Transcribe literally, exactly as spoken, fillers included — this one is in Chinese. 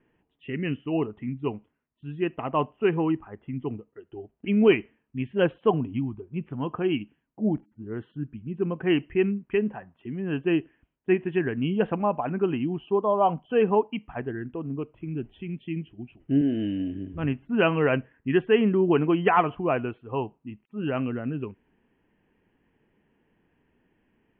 前面所有的听众直接达到最后一排听众的耳朵，因为你是在送礼物的，你怎么可以顾此而失彼？你怎么可以偏偏袒前面的这这这些人？你要想办法把那个礼物说到让最后一排的人都能够听得清清楚楚。嗯，那你自然而然，你的声音如果能够压得出来的时候，你自然而然那种